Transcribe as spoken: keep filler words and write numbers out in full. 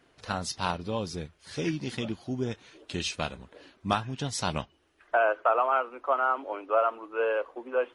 طنز پرداز خیلی خیلی خوب کشورمون. محمود جان سلام. سلام عرض میکنم، امیدوارم روز خوبی داشته